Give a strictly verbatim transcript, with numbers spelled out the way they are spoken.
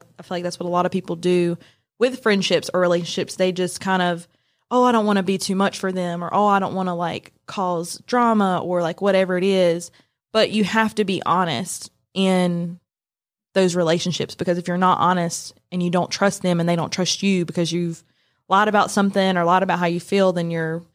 I feel like that's what a lot of people do with friendships or relationships. They just kind of, oh, I don't want to be too much for them, or, oh, I don't want to like cause drama, or like whatever it is. But you have to be honest in those relationships, because if you're not honest and you don't trust them and they don't trust you because you've lied about something or lied about how you feel, then you're